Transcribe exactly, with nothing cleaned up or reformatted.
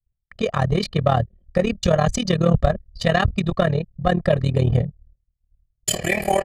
के आदेश के बाद करीब चौरासी जगहों पर शराब की दुकानें बंद कर दी गई हैं। Supreme court